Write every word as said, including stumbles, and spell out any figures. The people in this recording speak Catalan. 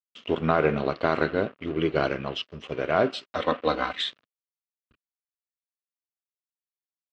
tornaren a la càrrega i obligaren als confederats a replegar-se.